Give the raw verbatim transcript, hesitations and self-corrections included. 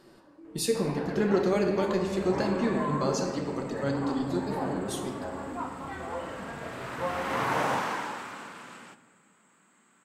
I secondi potrebbero trovare di qualche difficoltà in più in base al tipo particolare di utilizzo che fanno nello swing.